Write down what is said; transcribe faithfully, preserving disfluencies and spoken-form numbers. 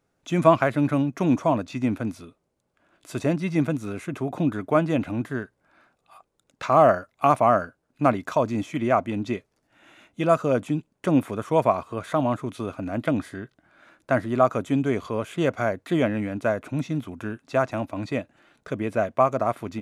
军方还声称重创了激进分子。此前激进分子试图控制关键城市塔尔阿法尔，那里靠近叙利亚边界。伊拉克军政府的说法和伤亡数字很难证实，但是伊拉克军队和什叶派志愿人员在重新组织，加强防线，特别在巴格达附近。